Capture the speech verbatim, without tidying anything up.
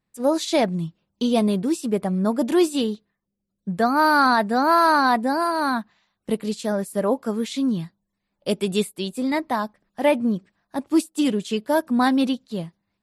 волшебный, и я найду себе там много друзей». «Да, да, да!» — прокричала сорока в вышине. «Это действительно так, родник, отпусти ручейка к маме-реке.